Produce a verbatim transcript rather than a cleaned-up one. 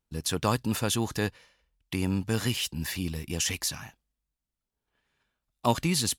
zu deuten versuchte, dem berichten fiele ihr Schicksal. Auch dieses